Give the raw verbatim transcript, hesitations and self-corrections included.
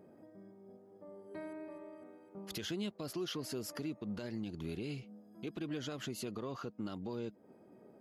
В тишине послышался скрип дальних дверей и приближавшийся грохот набоек